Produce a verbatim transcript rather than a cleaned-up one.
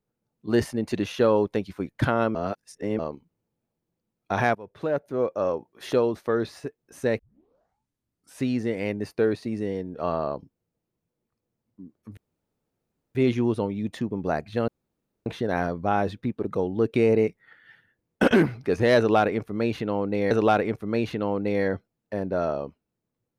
listening to the show. Thank you for your comments. And, um, I have a plethora of shows, first, second season, and this third season. Um, visuals on YouTube and Black Junction. I advise people to go look at it because it has a lot of information on there. There's a lot of information on there, and uh,